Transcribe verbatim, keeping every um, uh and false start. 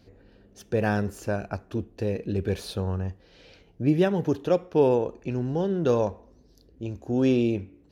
speranza a tutte le persone. Viviamo purtroppo in un mondo in cui